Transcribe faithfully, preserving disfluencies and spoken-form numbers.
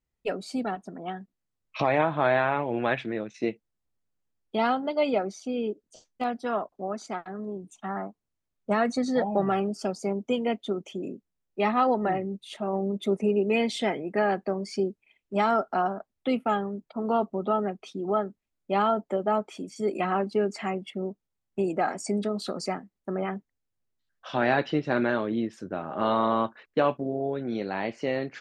游戏吧，怎么样？好呀，好呀，我们玩什么游戏？然后那个游戏叫做“我想你猜”，然后就是我哦，们首先定个主题，然后我嗯，们从主题里面选一个东西，然后呃，对方通过不断的提问，然后得到提示，然后就猜出你的心中所想，怎么样？好呀，听起来蛮有意思的啊，要不你来先出